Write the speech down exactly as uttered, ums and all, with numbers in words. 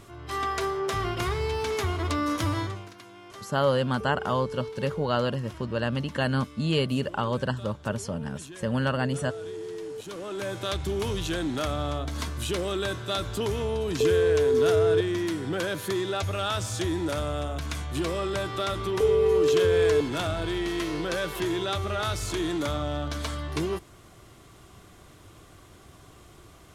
Acusado de matar a otros tres jugadores de fútbol americano y herir a otras dos personas. Según la organización,